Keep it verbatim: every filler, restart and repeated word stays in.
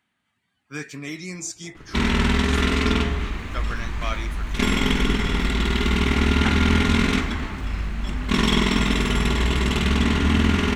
The Canadian Ski Patrol is the governing body for Canada.